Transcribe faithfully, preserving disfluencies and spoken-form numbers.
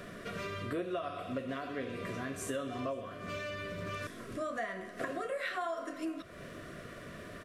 Good luck, but not really, because I'm still number one. Well then, I wonder how the ping pong